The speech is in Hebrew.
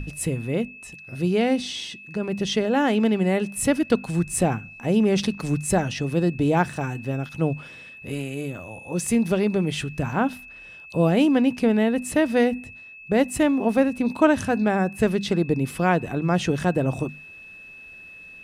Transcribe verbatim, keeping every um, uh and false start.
צוות, ויש גם את השאלה, האם אני מנהל צוות או קבוצה? האם יש לי קבוצה שעובדת ביחד, ואנחנו אה, עושים דברים במשותף, או האם אני כמנהלת צוות, בעצם עובדת עם כל אחד מהצוות שלי בנפרד, על משהו אחד, על